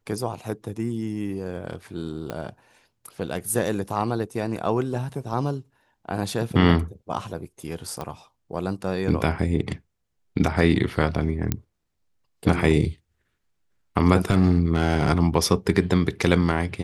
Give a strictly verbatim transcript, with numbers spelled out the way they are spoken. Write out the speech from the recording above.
ركزوا على الحتة دي آه، في ال- في الأجزاء اللي اتعملت يعني أو اللي هتتعمل. أنا شايف إنها امم. هتبقى أحلى بكتير الصراحة، ولا أنت إيه ده رأيك؟ حقيقي. ده حقيقي فعلا يعني. ده كان حقيقي. عامة، كان آه، أنا انبسطت جدا بالكلام معاك.